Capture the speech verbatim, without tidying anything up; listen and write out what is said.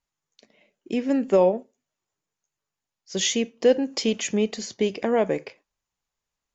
Even though the sheep didn't teach me to speak Arabic.